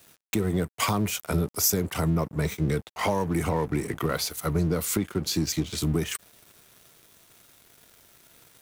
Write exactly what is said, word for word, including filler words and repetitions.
giving it punch and at the same time not making it horribly, horribly aggressive. I mean, there are frequencies you just wish